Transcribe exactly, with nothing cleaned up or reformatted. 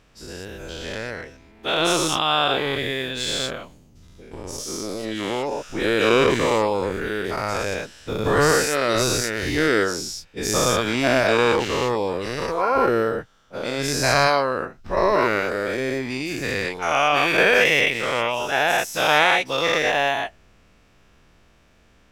The first years is a medical order is our program, baby. Oh, baby girl, that's I look at.